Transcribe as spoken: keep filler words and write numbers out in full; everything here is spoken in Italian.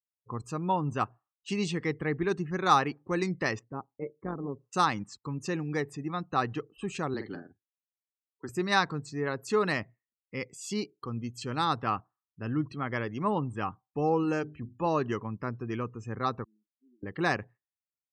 Corsa a Monza, ci dice che tra i piloti Ferrari quello in testa è Carlos Sainz con sei lunghezze di vantaggio su Charles Leclerc. Questa mia considerazione è sì condizionata dall'ultima gara di Monza, pole più podio con tanto di lotta serrata con Leclerc,